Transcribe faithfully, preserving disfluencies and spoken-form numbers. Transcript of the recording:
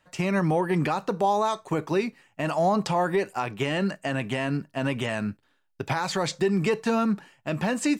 Tanner Morgan got the ball out quickly and on target again and again and again. The pass rush didn't get to him, and Penn State